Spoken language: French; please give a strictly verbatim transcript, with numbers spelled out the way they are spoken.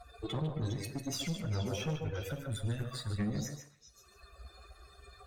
Pourtant, les expéditions à la recherche de la fameuse mer s'organisent.